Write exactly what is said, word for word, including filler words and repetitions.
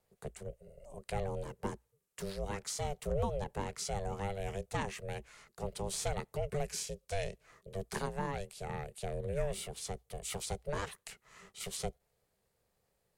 que tout, auquel on n'a pas toujours accès. Tout le monde n'a pas accès à l'oral héritage, mais quand on sait la complexité de travail qui a, qui a eu lieu sur cette, sur cette marque, sur cette